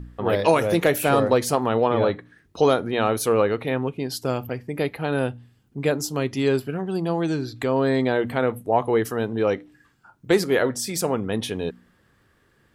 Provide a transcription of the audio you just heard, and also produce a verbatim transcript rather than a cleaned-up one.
I'm right, like, oh, I right, think I found sure. like something I want to yeah. like pull that. You know, I was sort of like, okay, I'm looking at stuff. I think I kind of I'm getting some ideas, but I don't really know where this is going. I would kind of walk away from it and be like, basically, I would see someone mention it.